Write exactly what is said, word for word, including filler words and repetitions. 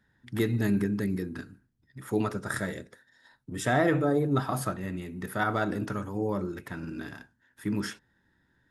جدا جدا جدا، يعني فوق ما تتخيل. مش عارف بقى ايه اللي حصل، يعني الدفاع بقى الانتر هو اللي كان فيه مشكلة.